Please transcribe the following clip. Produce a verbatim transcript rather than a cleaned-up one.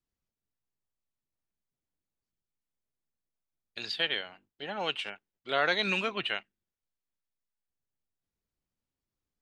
¿En serio? Mira, ocho. La verdad que nunca escuché.